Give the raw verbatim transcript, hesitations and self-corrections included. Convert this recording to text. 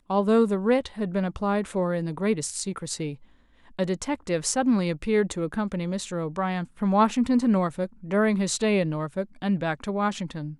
Although the writ had been applied for in the greatest secrecy, a detective suddenly appeared to accompany Mister O'Brien from Washington to Norfolk during his stay in Norfolk and back to Washington.